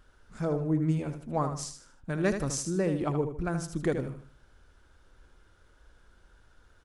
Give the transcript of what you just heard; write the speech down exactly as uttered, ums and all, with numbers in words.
Home with me at once, and let us lay our plans together.